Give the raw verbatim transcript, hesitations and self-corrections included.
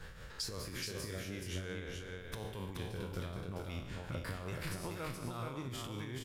sú asi všetci radí, že toto bude teda nový král. Ja keď sa pozerám na hodiny štúdiu,